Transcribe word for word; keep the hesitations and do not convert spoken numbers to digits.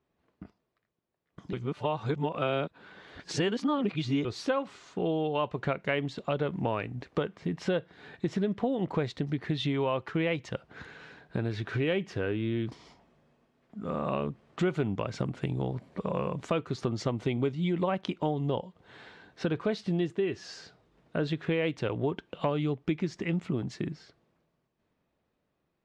Uh, It's not like you yourself or Uppercut Games. I don't mind, but it's a it's an important question because you are a creator, and as a creator, you are driven by something or, or focused on something, whether you like it or not. So the question is this: as a creator, what are your biggest influences?